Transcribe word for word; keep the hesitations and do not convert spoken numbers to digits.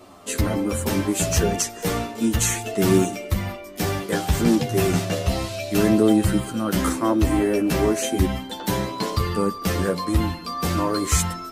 Remember, from this church each day, every day, even though if you cannot come here and worship, but you have been nourished